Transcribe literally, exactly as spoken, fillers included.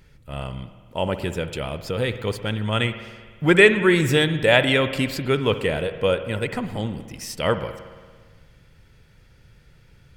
Um, all my kids have jobs, so hey, go spend your money. Within reason, Daddy-O keeps a good look at it, but you know, they come home with these Starbucks